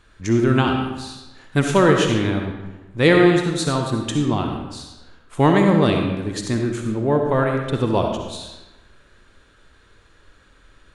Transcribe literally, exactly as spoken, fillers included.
drew their knives, and flourishing them, they arranged themselves in two lines, forming a lane that extended from the war party to the lodges.